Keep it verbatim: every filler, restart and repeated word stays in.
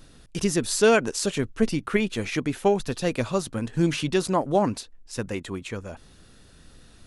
"It is absurd that such a pretty creature should be forced to take a husband whom she does not want," said they to each other.